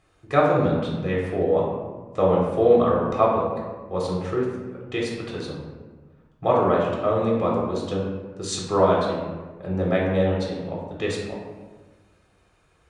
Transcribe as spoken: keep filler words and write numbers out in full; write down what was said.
Government, therefore, though in form a republic, was in truth a despotism, moderated only by the wisdom, the sobriety, and the magnanimity of the despot.